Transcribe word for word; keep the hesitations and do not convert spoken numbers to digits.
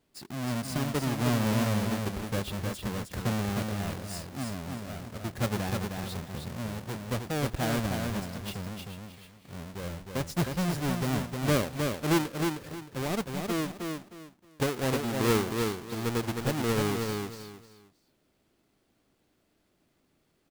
when somebody well-known in the profession that's like coming out as uh, a recovered addict or something, the, the whole paradigm has to change. And, uh, that's not easily done. No, no. I mean, I mean, a lot of people don't want to be brave, and when they become brave,